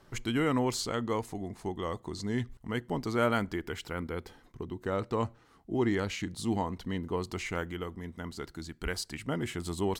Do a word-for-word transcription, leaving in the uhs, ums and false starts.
Most egy olyan országgal fogunk foglalkozni, amelyik pont az ellentétes trendet produkálta, óriásit zuhant mind gazdaságilag, mind nemzetközi presztízsben, és ez az